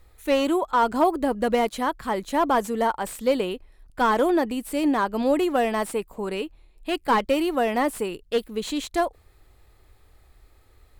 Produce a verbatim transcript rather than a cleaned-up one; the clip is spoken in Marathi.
फेरूआघौग धबधब्याच्या खालच्या बाजूला असलेले कारो नदीचे नागमोडी वळणाचे खोरे हे काटेरी वळणाचे एक विशिष्ट